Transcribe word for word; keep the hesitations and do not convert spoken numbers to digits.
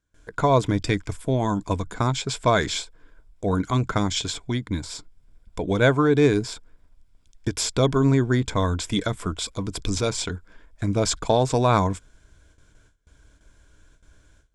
The cause may take the form of a conscious vice or an unconscious weakness, but whatever it is, it stubbornly retards the efforts of its possessor and thus calls aloud